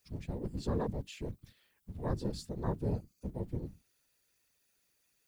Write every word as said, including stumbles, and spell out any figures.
musiały izolować się władze stanowe, bowiem